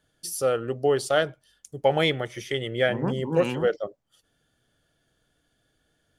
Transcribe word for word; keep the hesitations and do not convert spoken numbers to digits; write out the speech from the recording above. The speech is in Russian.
любой сайт, ну, по моим ощущениям, я mm-hmm. не против этого.